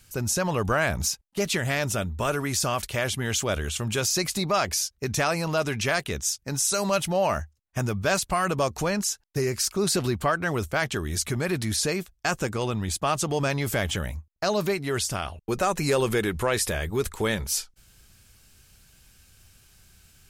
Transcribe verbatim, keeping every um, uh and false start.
than similar brands. Get your hands on buttery soft cashmere sweaters from just sixty bucks, Italian leather jackets, and so much more. And the best part about Quince, they exclusively partner with factories committed to safe, ethical, and responsible manufacturing. Elevate your style without the elevated price tag with Quince.